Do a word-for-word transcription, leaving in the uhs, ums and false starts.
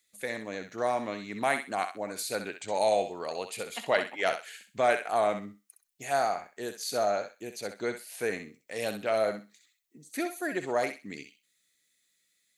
family of drama, you might not want to send it to all the relatives quite yet. But um, yeah, it's uh, it's a good thing. And uh, feel free to write me.